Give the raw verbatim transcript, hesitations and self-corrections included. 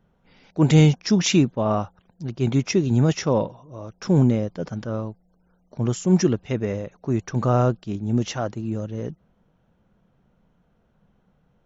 군텐 죽시바 겐디 추기 니마초 총내 따단다 공로 숨줄을 패배 구이 총각이 니마차되기 요래